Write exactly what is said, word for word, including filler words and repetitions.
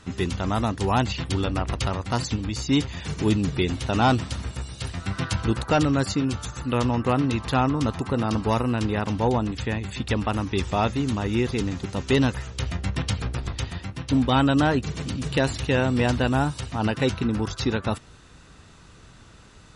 Ny ben'ny tanàna Androany, olana rataratasy no misy hoy ny ben'ny tanàna. Notokanana sy notsofindrano Androany ny trano natokana hanamboarana ny arim-bao an'ny fikambanam-behivavy mahery eny Antotapenaka. Ombanana ikasika miandana anakaiky ny morontsiraka